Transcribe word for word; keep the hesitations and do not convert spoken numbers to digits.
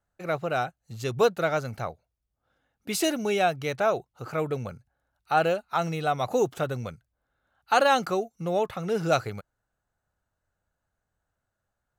सालायग्राफोरा जोबोद रागा जोंथाव! बिसोर मैया गेटआव होख्रावदोंमोन आरो आंनि लामाखौ होबथादोंमोन आरो आंखौ न'आव थांनो होआखैमोन!